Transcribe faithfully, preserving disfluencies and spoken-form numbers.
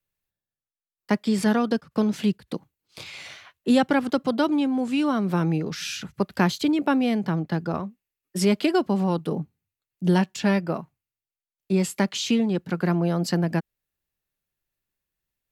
Taki zarodek konfliktu. I ja prawdopodobnie mówiłam wam już w podcaście, nie pamiętam tego, z jakiego powodu, dlaczego jest tak silnie programujące negatywne.